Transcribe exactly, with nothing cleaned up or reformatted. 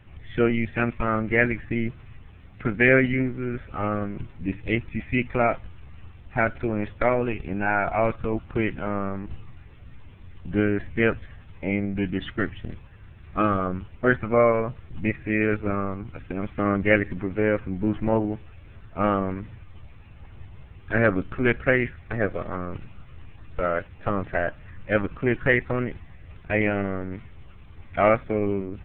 show you Samsung Galaxy Prevail users um, this H T C clock, how to install it, and I also put um, the steps in the description. Um, first of all, this is um, a Samsung Galaxy Prevail from Boost Mobile. Um, I have a clear case. I have a um, sorry, tongue tied. I have a clear case on it. I um, I also